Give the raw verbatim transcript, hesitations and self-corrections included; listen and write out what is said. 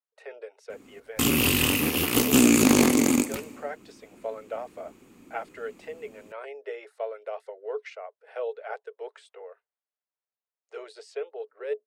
attendance at the event. He began practicing Falun Dafa after attending a nine-day Falun Dafa workshop held at the bookstore. Those assembled read